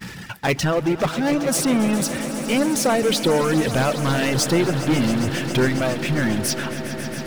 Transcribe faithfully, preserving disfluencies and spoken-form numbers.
I tell the behind-the-scenes, insider story about my state of being during my appearance